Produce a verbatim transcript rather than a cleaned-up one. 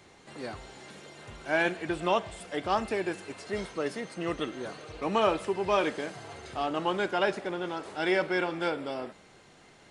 Yeah. And it is not, I can't say it is extreme spicy, it's neutral. Yeah. Roma superba irukku. நம்ம வந்து கலாய் chicken வந்து நிறைய பேர் வந்து இந்த